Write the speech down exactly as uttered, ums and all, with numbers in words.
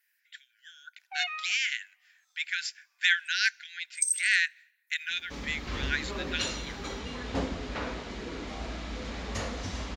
to work again because they're not going to get another big rise in the dollar.